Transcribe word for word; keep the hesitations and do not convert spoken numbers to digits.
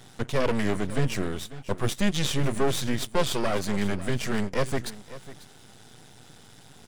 Academy of Adventurers, a prestigious university specializing in adventuring ethics